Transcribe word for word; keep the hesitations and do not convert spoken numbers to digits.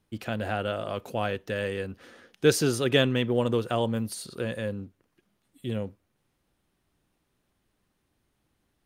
he kind of had a, a quiet day. And this is, again, maybe one of those elements, and, and you know,